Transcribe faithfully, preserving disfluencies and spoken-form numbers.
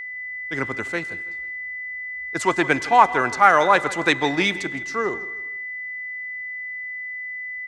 They're going to put their faith in it. It's what they've been taught their entire life. It's what they believe to be true.